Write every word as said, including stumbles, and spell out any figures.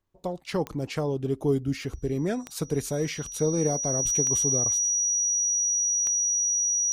толчок началу далеко идущих перемен, сотрясающих целый ряд арабских государств.